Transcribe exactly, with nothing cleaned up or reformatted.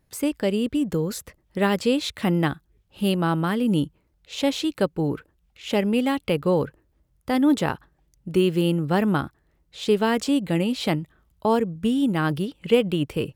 से करीबी दोस्त राजेश खन्ना, हेमा मालिनी, शशि कपूर, शर्मिला टैगोर, तनुजा, देवेन वर्मा, शिवाजी गणेशन और बी नागी रेड्डी थे।